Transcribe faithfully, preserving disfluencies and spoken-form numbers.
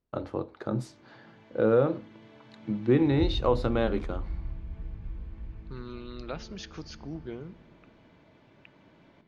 antworten kannst. Äh, bin ich aus Amerika? Hm, lass mich kurz googeln.